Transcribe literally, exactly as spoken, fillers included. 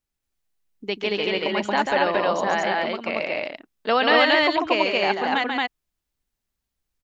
de que él quiere cómo está, pero, pero o sea, es como que... Lo bueno de él es como que la forma